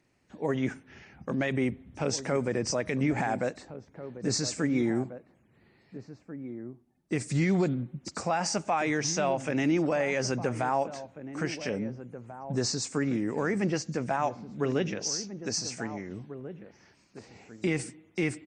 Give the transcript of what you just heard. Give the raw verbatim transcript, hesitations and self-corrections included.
or you, or maybe post-COVID, it's like a new habit. This is for you. This is for you. If you would classify yourself in any way as a devout Christian, this is for you. Or even just devout religious, this is for you. If, if